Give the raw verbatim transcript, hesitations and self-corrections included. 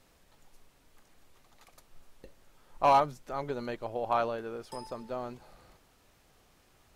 Oh, I'm I'm gonna make a whole highlight of this once I'm done.